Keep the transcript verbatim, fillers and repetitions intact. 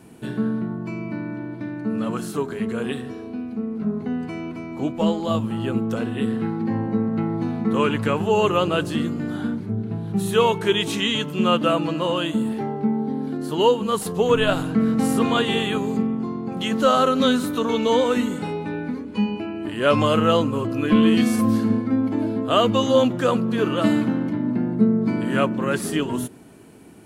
На высокой горе купола в янтаре, только ворон один все кричит надо мной, словно споря с моею гитарной струной. Я морал нотный лист обломком пера, я просил успеть.